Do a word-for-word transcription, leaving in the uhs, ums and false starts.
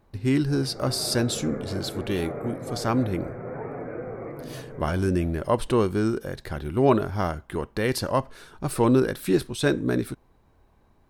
helheds- og sandsynlighedsvurdering ud fra sammenhængen. Vejledningen er opstået ved, at kardiologerne har gjort data op og fundet, at firs procent manifesterer